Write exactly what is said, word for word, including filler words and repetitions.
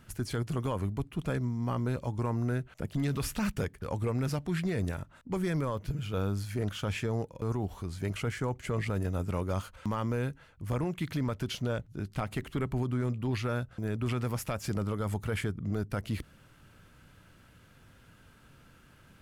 inwestycjach drogowych, bo tutaj mamy ogromny taki niedostatek, ogromne zapóźnienia, bo wiemy o tym, że zwiększa się ruch, zwiększa się obciążenie na drogach. Mamy warunki klimatyczne takie, które powodują duże, duże dewastacje na drogach w okresie takich